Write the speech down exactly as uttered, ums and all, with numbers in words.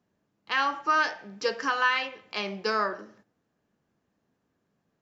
Alfred Jacalyn and Derl